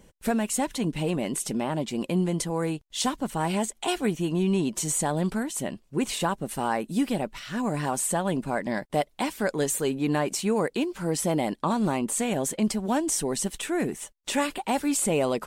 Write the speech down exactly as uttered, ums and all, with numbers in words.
From accepting payments to managing inventory, Shopify has everything you need to sell in person. With Shopify, you get a powerhouse selling partner that effortlessly unites your in-person and online sales into one source of truth. Track every sale across